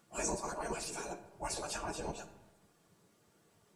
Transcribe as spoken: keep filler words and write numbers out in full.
présente un incroyable rival, où elle se maintient relativement bien.